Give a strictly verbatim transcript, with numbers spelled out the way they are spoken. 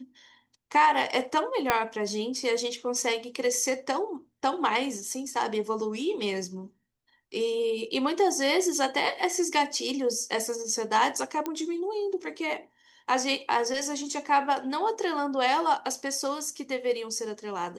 Cara, é tão melhor pra gente e a gente consegue crescer tão, tão mais, assim, sabe? Evoluir mesmo. E, e muitas vezes até esses gatilhos, essas ansiedades acabam diminuindo, porque a gen- às vezes a gente acaba não atrelando ela às pessoas que deveriam ser atreladas.